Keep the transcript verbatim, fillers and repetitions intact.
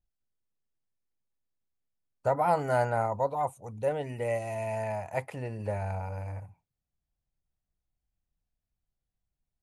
طبعا انا بضعف قدام الاكل ال-